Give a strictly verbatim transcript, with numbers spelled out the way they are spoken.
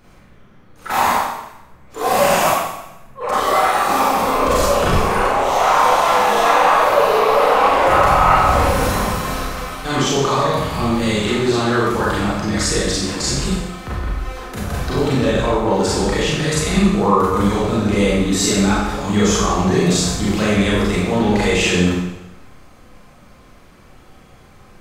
I'm Shokaro. I'm a game designer working at the Next Games in Helsinki. Talking that our world is a location-based game, or when you open the game you see a map of your surroundings, you're playing everything on location.